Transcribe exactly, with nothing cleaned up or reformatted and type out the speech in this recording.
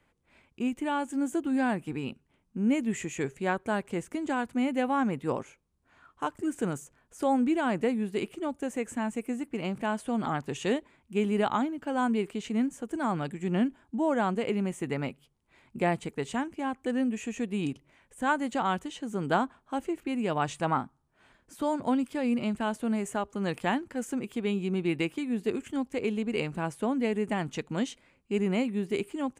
İtirazınızı duyar gibiyim. Ne düşüşü, fiyatlar keskince artmaya devam ediyor. Haklısınız. Son bir ayda yüzde iki virgül seksen sekizlik bir enflasyon artışı, geliri aynı kalan bir kişinin satın alma gücünün bu oranda erimesi demek. Gerçekleşen fiyatların düşüşü değil, sadece artış hızında hafif bir yavaşlama. Son on iki ayın enflasyonu hesaplanırken Kasım iki bin yirmi birdeki yüzde üç virgül elli bir enflasyon devreden çıkmış, yerine yüzde iki virgül